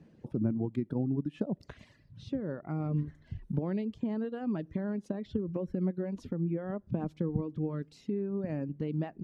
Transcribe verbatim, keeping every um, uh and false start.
and then we'll get going with the show. Sure. Um, born in Canada. My parents actually were both immigrants from Europe after World War Two, and they met